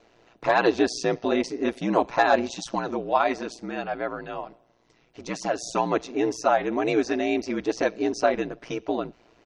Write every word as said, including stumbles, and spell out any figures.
Pat is just simply, if you know Pat, he's just one of the wisest men I've ever known. He just has so much insight. And when he was in Ames, he would just have insight into people and